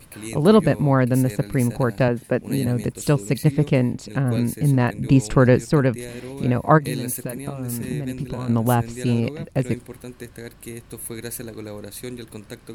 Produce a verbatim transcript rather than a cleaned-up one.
a little bit more than the Supreme Court does, but, you know, that's still significant um, in that these sort of, sort of, you know, arguments that um, many people on the left see as